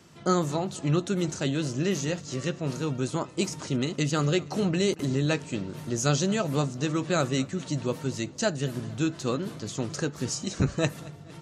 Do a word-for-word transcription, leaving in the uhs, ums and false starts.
invente une automitrailleuse légère qui répondrait aux besoins exprimés et viendrait combler les lacunes. Les ingénieurs doivent développer un véhicule qui doit peser quatre virgule deux tonnes, attention très précis,